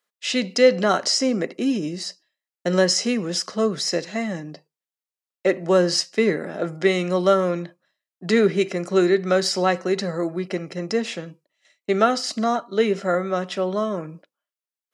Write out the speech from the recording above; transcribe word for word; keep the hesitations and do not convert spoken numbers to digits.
She did not seem at ease unless he was close at hand. It was fear of being alone, due, he concluded, most likely to her weakened condition. He must not leave her much alone.